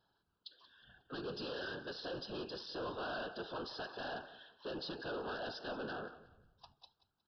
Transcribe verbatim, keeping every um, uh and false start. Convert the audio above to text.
Brigadier Vicente da Silva de Fonseca then took over as governor.